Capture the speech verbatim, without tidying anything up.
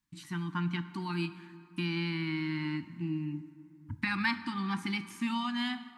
ci siano tanti attori che mh, permettono una selezione